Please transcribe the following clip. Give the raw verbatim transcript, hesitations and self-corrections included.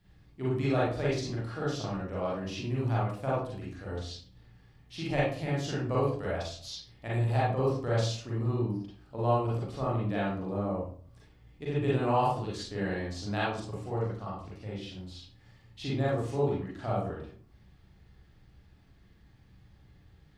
It would be like placing a curse on her daughter, and she knew how it felt to be cursed. She'd had cancer in both breasts, and had had both breasts removed, along with the plumbing down below. It had been an awful experience, and that was before the complications. She'd never fully recovered.